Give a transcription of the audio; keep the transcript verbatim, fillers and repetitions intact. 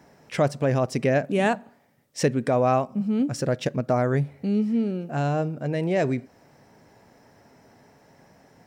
tried to play hard to get. Yeah. Said we'd go out. Mm-hmm. I said I'd check my diary. Mm-hmm. Um, and then, yeah, we...